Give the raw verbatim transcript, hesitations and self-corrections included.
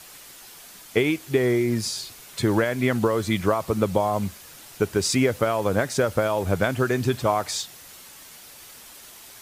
Eight days to Randy Ambrosie dropping the bomb that the C F L and X F L have entered into talks